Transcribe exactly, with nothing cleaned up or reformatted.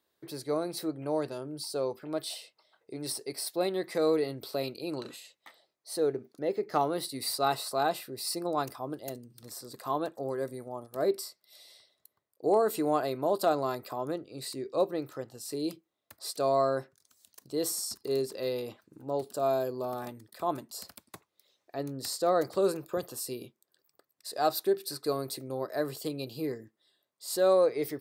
which is going to ignore them, so pretty much you can just explain your code in plain English. So to make a comment, do slash slash for single line comment, and this is a comment or whatever you want to write. Or if you want a multi-line comment, you do opening parenthesis, star, this is a multi-line comment. And star and closing parenthesis. So AppScript is going to ignore everything in here. So if you're